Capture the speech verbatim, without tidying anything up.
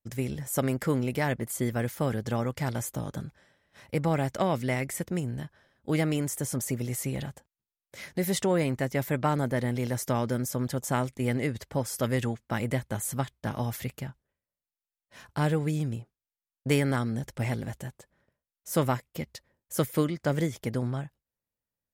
Vill, som min kungliga arbetsgivare föredrar att kalla staden, är bara ett avlägset minne och jag minns det som civiliserat. Nu förstår jag inte att jag förbannade den lilla staden som trots allt är en utpost av Europa i detta svarta Afrika. Aroimi, det är namnet på helvetet. Så vackert, så fullt av rikedomar.